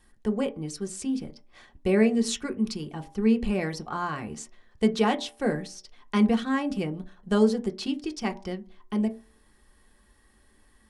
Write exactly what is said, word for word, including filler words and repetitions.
The witness was seated, bearing the scrutiny of three pairs of eyes, the judge first, and behind him those of the chief detective and the